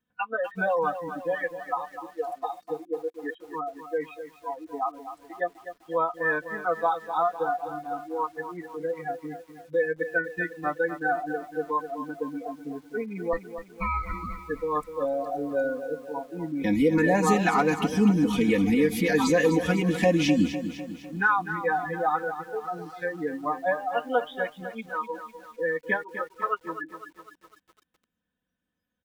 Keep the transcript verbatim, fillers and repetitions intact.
أما إخلاء في بداية العملية العسكرية التي يشنها الجيش الإسرائيلي على العملية، وفيما بعد عاد المواطنين إليها بالتنسيق ما بين الارتباط المدني الفلسطيني والارتباط الإسرائيلي. يعني هي منازل على تخوم المخيم، هي في أجزاء المخيم الخارجية. نعم، هي هي على تخوم المخيم، وأغلب ساكنينها كانوا يتخرجوا من